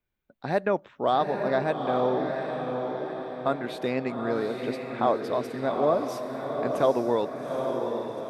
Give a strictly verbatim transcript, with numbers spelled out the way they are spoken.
I had no problem. Like I had no understanding really of just how exhausting that was until the world